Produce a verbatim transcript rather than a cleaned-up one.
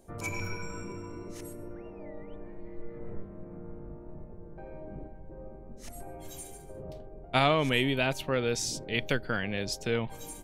Oh, maybe that's where this Aether Current is too.